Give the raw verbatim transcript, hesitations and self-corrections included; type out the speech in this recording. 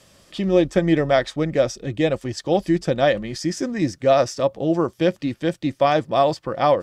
Accumulated ten meter max wind gusts. Again, if we scroll through tonight, I mean, you see some of these gusts up over fifty, fifty-five miles per hour.